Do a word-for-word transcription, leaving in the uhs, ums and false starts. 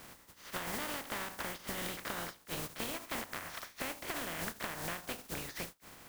Swarnalata personally calls Pinky and asks her to learn Carnatic music.